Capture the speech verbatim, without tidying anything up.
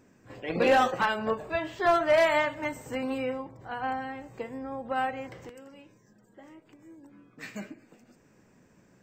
Real, I'm officially missing you. I got nobody to be like you.